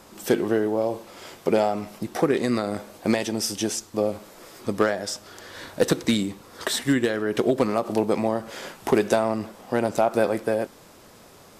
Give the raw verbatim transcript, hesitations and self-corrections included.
fit very well. But um, you put it in the, imagine this is just the, the brass. I took the screwdriver to open it up a little bit more, put it down right on top of that like that.